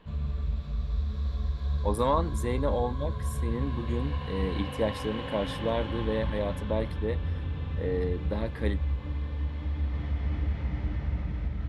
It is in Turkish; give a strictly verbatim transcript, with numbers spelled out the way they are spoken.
O zaman Zeyne olmak senin bugün e, ihtiyaçlarını karşılardı ve hayatı belki de e, daha kaliteli